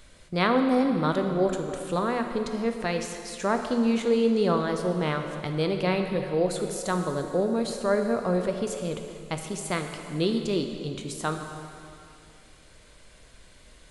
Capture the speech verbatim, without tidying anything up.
Now and then mud and water would fly up into her face, striking usually in the eyes or mouth, and then again her horse would stumble and almost throw her over his head as he sank knee-deep into some